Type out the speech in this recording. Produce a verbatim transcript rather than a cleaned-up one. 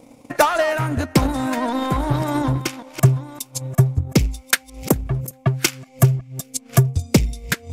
काले रंग तू